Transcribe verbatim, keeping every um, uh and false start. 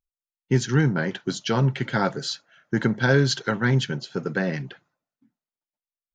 His roommate was John Kakavas, who composed arrangements for the band.